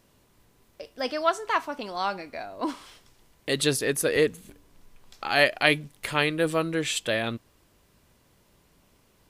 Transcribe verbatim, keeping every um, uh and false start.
Like, it wasn't that fucking long ago. It just, it's, it, I, I kind of understand